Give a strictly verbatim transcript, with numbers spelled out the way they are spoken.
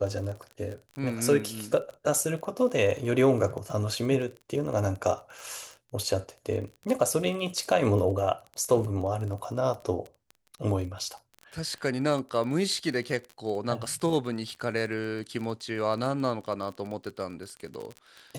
かじゃなくて、うんなんかそういう聴きうん方することで、より音楽を楽しめるっていうのがなんかおっしゃってて、なんかそれに近いものがストーブもあるのかなと思いました。確かになんか無意識で結構なんかはい。ストーブに惹かれる気持ちは何なのかなと思ってたんですけど、